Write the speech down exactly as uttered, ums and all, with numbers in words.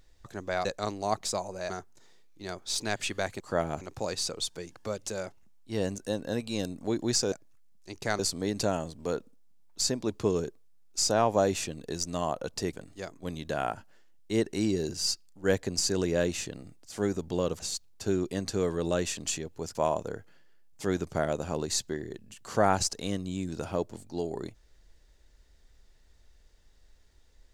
talking about that unlocks all that, uh, you know, snaps you back in, Cry. in a place, so to speak. But uh, yeah, and, and and again, we we said and kind of this a million times, but simply put, salvation is not a ticket yeah. when you die. It is reconciliation through the blood of to into a relationship with Father through the power of the Holy Spirit. Christ in you, the hope of glory.